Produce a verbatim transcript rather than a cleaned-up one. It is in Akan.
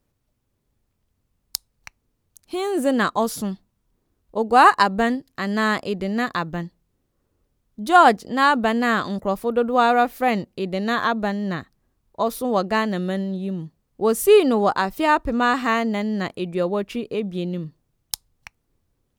Hindze na ɔso, oguaa aban anaa Edena aban? George n'aban a nkurɔfo dodow ara frɛ no Edena aban na ɔso wɔ Ghanaman yi mu. Wosii no wɔ afe apem ahannan na aduɔwɔtwe abien mu.